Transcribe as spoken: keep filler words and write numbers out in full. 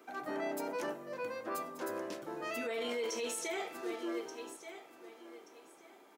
You ready to taste it? Ready to taste it? Ready to taste it?